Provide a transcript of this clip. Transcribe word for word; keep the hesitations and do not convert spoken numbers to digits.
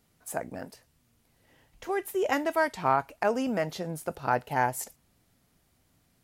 segment. Towards the end of our talk, Ellie mentions the podcast